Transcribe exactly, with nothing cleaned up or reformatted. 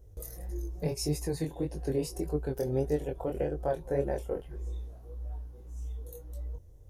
Existe un circuito turístico que permite recorrer parte del arroyo.